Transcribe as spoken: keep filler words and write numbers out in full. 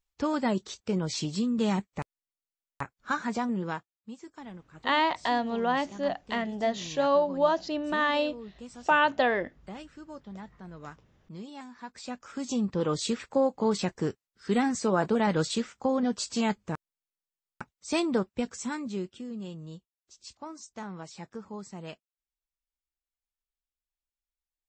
当代きっての詩人であった。母ジャンヌは、I am Lois and so was my father. 大父母となったのは、ヌイアン伯爵夫人とロシュフ公公爵、フランソワ・ドラ・ロシュフ公の父あった。せんろっぴゃくさんじゅうきゅうねんに、父コンスタンは釈放され、